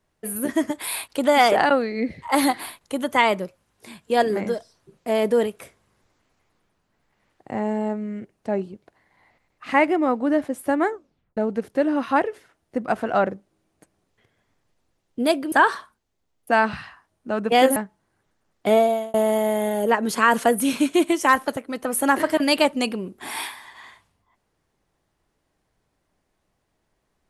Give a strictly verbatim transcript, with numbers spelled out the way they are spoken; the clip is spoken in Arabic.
مش كده. قوي. كده تعادل. يلا دو... ماشي. آه، دورك. أم... طيب، حاجة موجودة في السماء، لو ضفت لها حرف تبقى في الأرض. نجم، صح. صح، لو ضفت يس. لها. آه... لا مش عارفة دي. مش عارفة تكملتها، بس انا فاكرة ان هي كانت نجم.